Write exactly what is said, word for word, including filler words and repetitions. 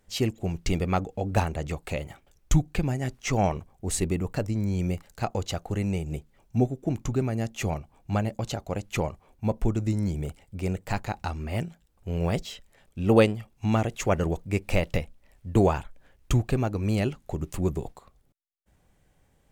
chiel kuom timbe mag oganda jo Kenya. Tuke manyachon osebedo kadhi nyime ka ochakore nene. Moko kuom tuke manyachon mane ochakore chon ma pod dhi nyime gin kaka amen, ng'wech, lweny mar chwadruok gi kete, dwar, tuke mag miel kod thuo dhok.